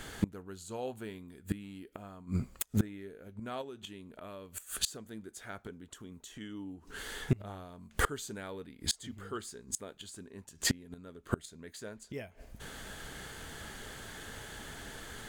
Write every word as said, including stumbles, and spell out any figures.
the resolving, the um, the acknowledging of something that's happened between two um, personalities, two mm-hmm. persons, not just an entity and another person. Make sense? Yeah.